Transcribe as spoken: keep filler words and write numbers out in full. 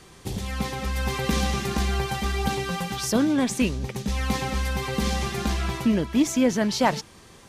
Són les cinc. Notícies en xarxa.